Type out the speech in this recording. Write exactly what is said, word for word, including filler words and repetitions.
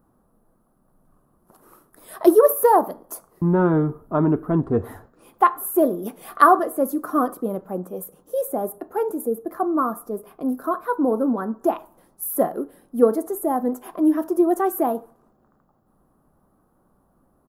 Are you a servant? No, I'm an apprentice. That's silly. Albert says you can't be an apprentice. He says apprentices become masters and you can't have more than one death. So, you're just a servant and you have to do what I say.